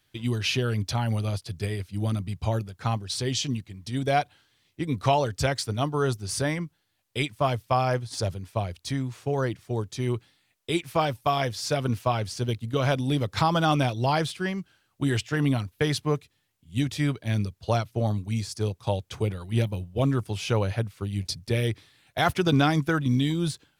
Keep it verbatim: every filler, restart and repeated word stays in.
You are sharing time with us today. If you want to be part of the conversation, you can do that. You can call or text. The number is the same, eight five five, seven five two, four eight four two, eight five five, seven five, Civic. You go ahead and leave a comment on that live stream. We are streaming on Facebook, YouTube, and the platform we still call Twitter. We have a wonderful show ahead for you today. After the nine thirty news,